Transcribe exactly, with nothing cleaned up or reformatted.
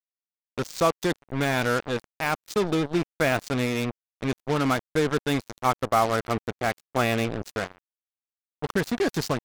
The subject matter is absolutely fascinating, and it's one of my favorite things to talk about when it comes to tax planning and strategy. Well, Chris, you guys just like